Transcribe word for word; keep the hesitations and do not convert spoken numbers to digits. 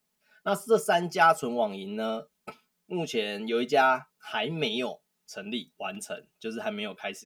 那这三家纯网银呢，目前有一家还没有成立完成，就是还没有开始